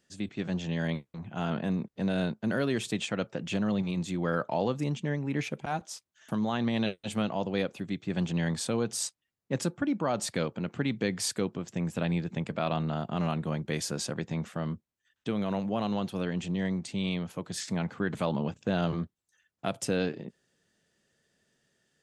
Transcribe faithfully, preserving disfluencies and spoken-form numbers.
V P of engineering. Um, and in a, an earlier stage startup, that generally means you wear all of the engineering leadership hats, from line management all the way up through V P of engineering. So it's it's a pretty broad scope and a pretty big scope of things that I need to think about on, uh, on an ongoing basis. Everything from doing on one-on-ones with our engineering team, focusing on career development with them, up to